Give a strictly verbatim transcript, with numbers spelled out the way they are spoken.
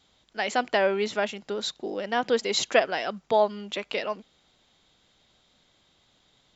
like some terrorists rush into a school and then afterwards they strap like a bomb jacket on